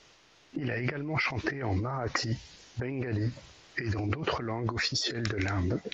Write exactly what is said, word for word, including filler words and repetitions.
Il a également chanté en marathi, bengali et dans d'autres langues officielles de l'Inde.